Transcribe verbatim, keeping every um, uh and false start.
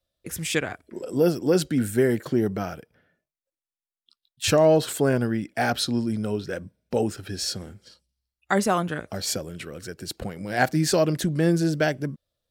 make some shit up. Let's let's be very clear about it. Charles Flannery absolutely knows that both of his sons are selling drugs. Are selling drugs at this point. When after he saw them two Benzes back to